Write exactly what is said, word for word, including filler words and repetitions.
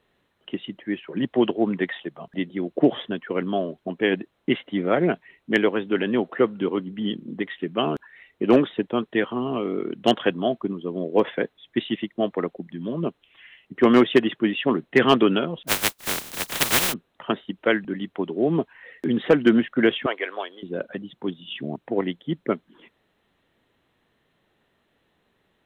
qui est situé sur l'hippodrome d'Aix-les-Bains, dédié aux courses naturellement en période estivale, mais le reste de l'année au club de rugby d'Aix-les-Bains. Et donc c'est un terrain euh, d'entraînement que nous avons refait spécifiquement pour la Coupe du Monde. Et puis on met aussi à disposition le terrain d'honneur principal de l'hippodrome. Une salle de musculation également est mise à, à disposition pour l'équipe.